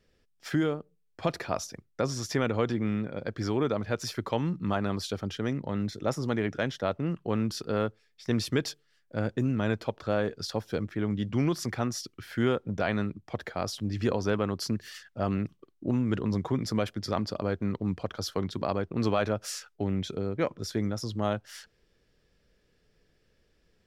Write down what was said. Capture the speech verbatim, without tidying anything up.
für Podcasting. Das ist das Thema der heutigen äh, Episode. Damit herzlich willkommen. Mein Name ist Stefan Schimming und lass uns mal direkt reinstarten. Und äh, ich nehme dich mit äh, in meine Top drei Softwareempfehlungen, die du nutzen kannst für deinen Podcast und die wir auch selber nutzen, ähm, um mit unseren Kunden zum Beispiel zusammenzuarbeiten, um Podcast-Folgen zu bearbeiten und so weiter. Und äh, ja, deswegen lass uns mal